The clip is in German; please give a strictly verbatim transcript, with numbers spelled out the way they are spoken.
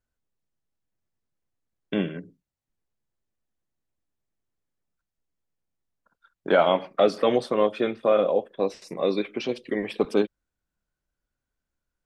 Mhm. Ja, also da muss man auf jeden Fall aufpassen. Also ich beschäftige mich tatsächlich